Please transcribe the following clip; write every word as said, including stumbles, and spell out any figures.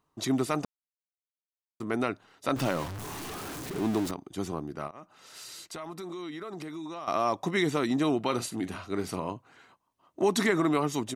지금도 산타 맨날 산타요. 운동삼 죄송합니다. 자, 아무튼 그 이런 개그가 아, 코빅에서 인정을 못 받았습니다. 그래서 어떻게 그러면 할 수 없지.